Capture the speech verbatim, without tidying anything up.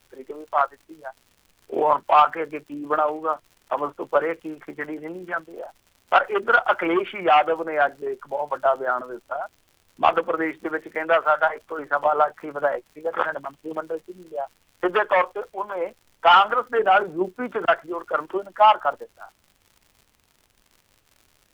ਤਰੀਕੇ ਵੀ ਪਾ ਦਿੱਤੀ ਆ, ਉਹ ਪਾ ਕੇ ਅੱਗੇ ਕੀ ਬਣਾਊਗਾ, ਅਮਲ ਤੋਂ ਪਰੇ ਕੀ ਖਿਚੜੀ ਨਹੀਂ ਜਾਂਦੀ ਆ। ਪਰ ਇੱਧਰ ਅਖਿਲੇਸ਼ ਯਾਦਵ ਨੇ ਅੱਜ ਇੱਕ ਬਹੁਤ ਵੱਡਾ ਬਿਆਨ ਦਿੱਤਾ। ਮੱਧ ਪ੍ਰਦੇਸ਼ ਦੇ ਵਿੱਚ ਕਹਿੰਦਾ ਸਾਡਾ ਇੱਕੋ ਹੀ ਸਵਾ ਲੱਖ ਹੀ ਵਿਧਾਇਕ ਸੀਗਾ ਤੇ ਇਹਨਾਂ ਨੇ ਮੰਤਰੀ ਮੰਡਲ ਚ ਨਹੀਂ ਲਿਆ। ਸਿੱਧੇ ਤੌਰ ਤੇ ਉਹਨੇ ਕਾਂਗਰਸ ਦੇ ਨਾਲ ਯੂਪੀ ਚ ਗੱਠਜੋੜ ਕਰਨ ਤੋਂ ਇਨਕਾਰ ਕਰ ਦਿੱਤਾ।